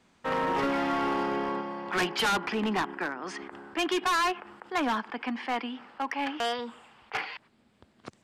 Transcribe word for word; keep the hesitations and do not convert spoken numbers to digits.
Great job cleaning up, girls. Pinkie Pie, lay off the confetti, okay? Hey.